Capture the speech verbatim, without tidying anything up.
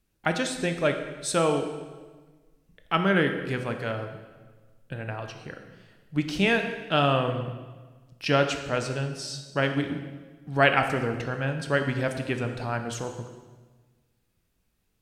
I just think like, so I'm going to give like a, an analogy here. We can't um, judge presidents, right? We, right after their term ends, right? We have to give them time to sort of